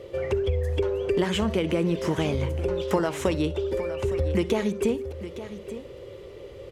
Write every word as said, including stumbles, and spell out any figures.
L'argent qu'elles gagnaient pour elles, pour leur foyer, de carité,